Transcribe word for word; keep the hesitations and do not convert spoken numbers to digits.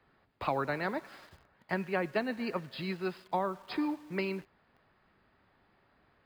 Power dynamics and the identity of Jesus are two main